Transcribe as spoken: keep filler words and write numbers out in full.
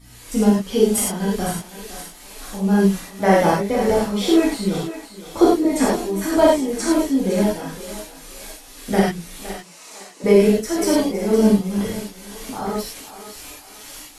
하지만 개의치 않았다. 엄마는 날 낳을 때보다 더 힘을 주며 커튼을 잡고 상반신을 천천히 내렸다. 난 내게 천천히 내려가는 엄마를 말없이